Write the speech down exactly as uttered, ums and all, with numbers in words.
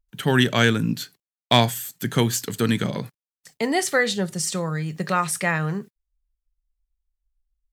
Tory Island off the coast of Donegal. In this version of the story, the glass gown,